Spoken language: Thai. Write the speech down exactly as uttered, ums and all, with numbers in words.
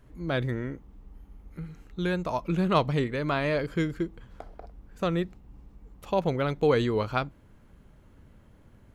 หมายถึงเลื่อนต่อเลื่อนออกไปอีกได้ไหมอ่ะคือคือตอนนี้พ่อผมกำลังป่วยอยู่อะครับ